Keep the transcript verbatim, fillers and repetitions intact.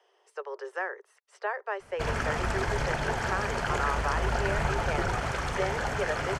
Desserts. Start by saving thirty-three percent this time on all body care and candles. Then get a